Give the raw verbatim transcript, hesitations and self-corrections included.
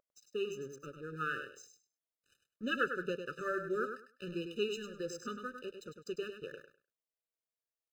phases of your lives. Never forget the hard work and the occasional discomfort it took to get here.